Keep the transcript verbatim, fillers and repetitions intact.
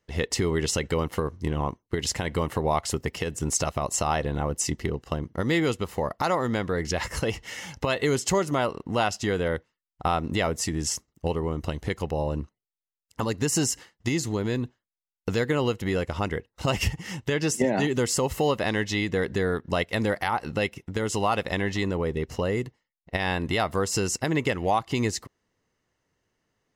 hit too. We were just like going for, you know, we were just kind of going for walks with the kids and stuff outside, and I would see people playing, or maybe it was before. I don't remember exactly, but it was towards my last year there. Um, yeah, I would see these older women playing pickleball, and I'm like, this is, these women, they're going to live to be like a hundred. Like they're just, yeah. they're, they're so full of energy. They're, they're like, and they're at like, there's a lot of energy in the way they played. And yeah, versus, I mean, again, walking is